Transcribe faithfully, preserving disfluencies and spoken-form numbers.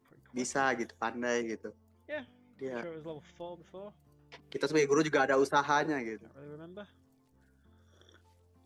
bisa gitu, pandai gitu. Yeah, dia. Sure it was level four before. Kita sebagai guru juga ada usahanya gitu. I really remember.